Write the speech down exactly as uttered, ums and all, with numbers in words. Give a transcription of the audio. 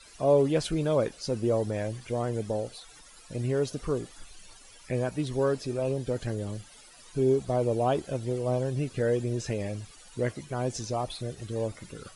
"Oh, yes, we know it," said the old man, drawing the bolts, "and here is the proof." And at these words he led in D'Artagnan, who, by the light of the lantern he carried in his hand, recognized his obstinate interlocutor.